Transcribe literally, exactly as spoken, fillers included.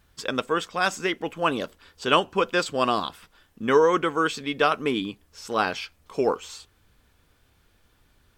And the first class is April twentieth, so don't put this one off. neurodiversity dot me slash course.